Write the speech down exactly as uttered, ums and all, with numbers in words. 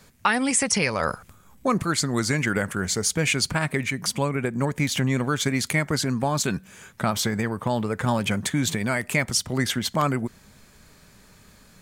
I'm Lisa Taylor. One person was injured after a suspicious package exploded at Northeastern University's campus in Boston. Cops say they were called to the college on Tuesday night. Campus police responded with